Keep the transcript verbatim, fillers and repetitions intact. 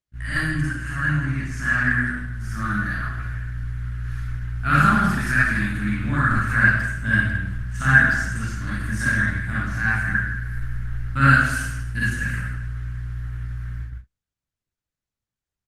And finally, it's Saturn, sundown. I was almost expecting it to be more of a threat than Cyrus at this point, considering it comes after. But it's different.